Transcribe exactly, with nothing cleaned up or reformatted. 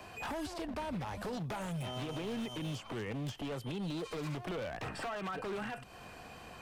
Hosted by Michael Bang. Je wil inspringen, stiers min je on the pleur. Sorry, Michael, you have to...